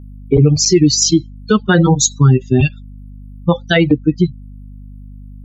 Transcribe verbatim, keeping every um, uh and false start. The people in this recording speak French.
et lancé le site top annonce point f r, portail de petite